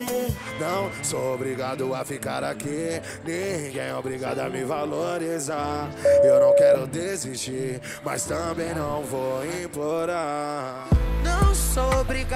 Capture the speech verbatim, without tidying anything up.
Não sou obrigado a ficar aqui, ninguém é obrigado a me valorizar. Eu não quero desistir, mas também não vou implorar. Não sou obrigado